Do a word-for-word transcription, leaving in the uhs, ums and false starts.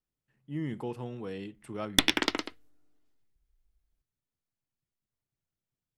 英语沟通为主要语言。